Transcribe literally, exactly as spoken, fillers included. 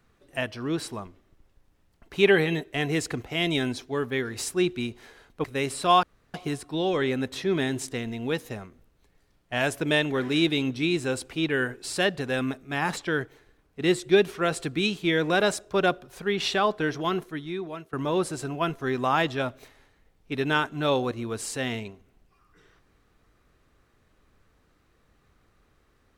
at Jerusalem. Peter and his companions were very sleepy, but they saw his glory and the two men standing with him. As the men were leaving Jesus, Peter said to them, "Master, it is good for us to be here. Let us put up three shelters, one for you, one for Moses, and one for Elijah." He did not know what he was saying.